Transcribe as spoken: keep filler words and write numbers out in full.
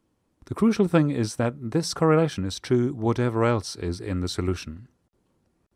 The crucial thing is that this correlation is true whatever else is in the solution.